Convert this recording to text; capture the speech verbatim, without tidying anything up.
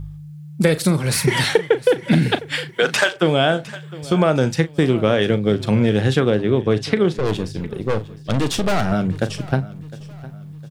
네, 그 정도 걸렸습니다. 몇 달 동안 수많은 책들과 이런 걸 정리를 하셔가지고 거의 책을 써오셨습니다. 이거 언제 출판 안 합니까? 출판?